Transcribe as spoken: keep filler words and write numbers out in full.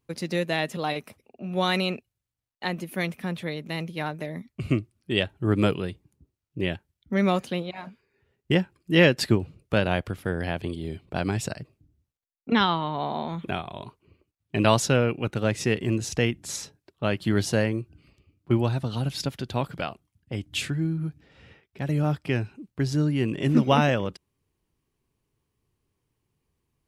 to do that, like one in a different country than the other. Yeah, remotely. Yeah. Remotely, yeah. Yeah, yeah, it's cool. But I prefer having you by my side. No. No. And also with Alexia in the States, like you were saying, we will have a lot of stuff to talk about. A true Carioca Brazilian in the wild.